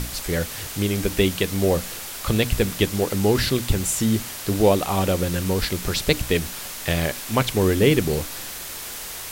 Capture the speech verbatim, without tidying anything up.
sphere, meaning that they get more connected, get more emotional, can see the world out of an emotional perspective, uh, much more relatable.